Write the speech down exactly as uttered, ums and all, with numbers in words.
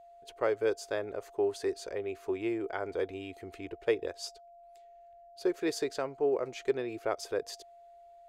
It's private, then of course it's only for you and only you can view the playlist. So for this example, I'm just going to leave that selected.